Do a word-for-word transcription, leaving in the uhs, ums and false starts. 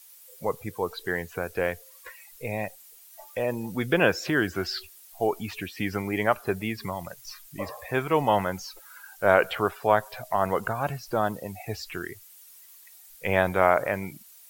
what people experienced that day. And, and we've been in a series this whole Easter season leading up to these moments, these pivotal moments uh, to reflect on what God has done in history. And uh, and